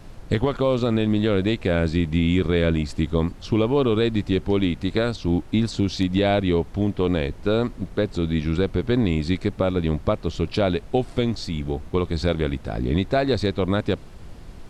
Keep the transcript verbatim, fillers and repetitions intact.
e qualcosa nel migliore dei casi di irrealistico. Su lavoro, redditi e politica, su il sussidiario punto net, il pezzo di Giuseppe Pennisi che parla di un patto sociale offensivo, quello che serve all'Italia. In Italia si è tornati a